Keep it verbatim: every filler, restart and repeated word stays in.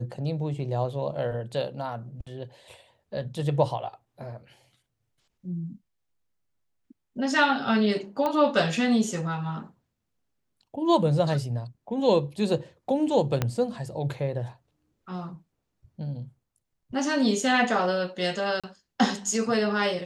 肯定不会去聊说，呃，这那这，呃，这就不好了，嗯、嗯，那像呃，你工作本身你喜欢吗？工作本身还行啊，工作就是工作本身还是 OK 的，啊，嗯。那像你现在找的别的机会的话，也